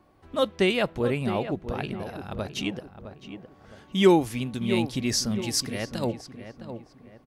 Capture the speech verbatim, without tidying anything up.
Notei-a, porém, algo pálida, abatida. E ouvindo minha inquirição discreta,